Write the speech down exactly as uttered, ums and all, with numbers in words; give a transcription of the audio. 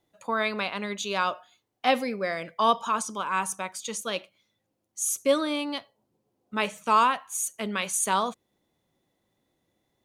pouring my energy out everywhere in all possible aspects, just like spilling my thoughts and myself.